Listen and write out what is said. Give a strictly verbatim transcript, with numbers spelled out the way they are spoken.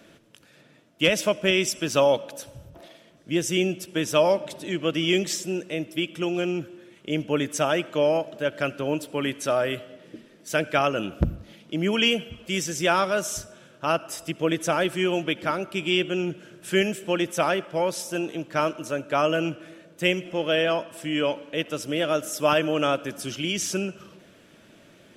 Die S V P ist besorgt. Wir sind besorgt über die jüngsten Entwicklungen im Polizeikorps der Kantonspolizei Sankt Gallen. Im Juli dieses Jahres hat die Polizeiführung bekannt gegeben, fünf Polizeiposten im Kanton Sankt Gallen temporär für etwas mehr als zwei Monate zu schließen.